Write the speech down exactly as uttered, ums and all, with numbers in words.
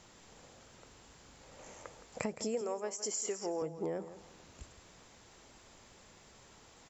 какие новости сегодня